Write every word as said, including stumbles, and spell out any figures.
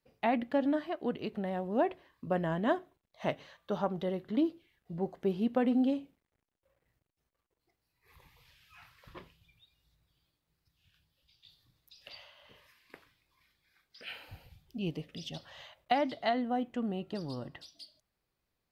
Add करना है और एक नया वर्ड बनाना है। तो हम डायरेक्टली बुक पे ही पढ़ेंगे। ये देख लीजिए, add L Y to make a word.